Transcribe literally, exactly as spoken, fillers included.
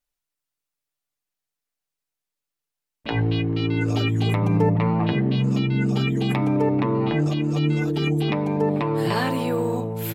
Radio